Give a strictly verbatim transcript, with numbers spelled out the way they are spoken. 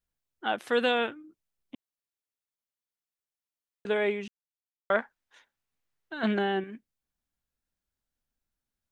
Uh, for the I usually are, and then